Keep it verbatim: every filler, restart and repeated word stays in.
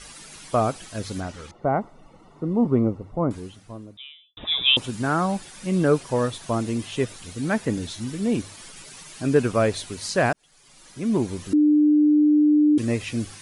But, as a matter of fact, the moving of the pointers upon the resulted now in no corresponding shift of the mechanism beneath, and the device was set, immovably, destination